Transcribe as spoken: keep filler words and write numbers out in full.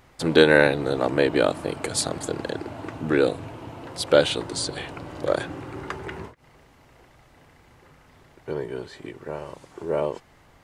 some dinner, and then I'll, maybe I'll think of something real special to say. Bye. I'm gonna go see Route. Route.